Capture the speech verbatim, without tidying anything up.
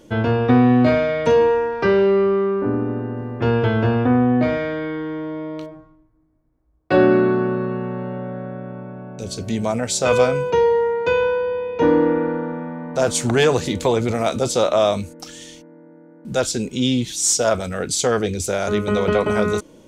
That's a B minor seven. That's really, believe it or not, that's a um, that's an E seven, or it's serving as that, even though I don't have the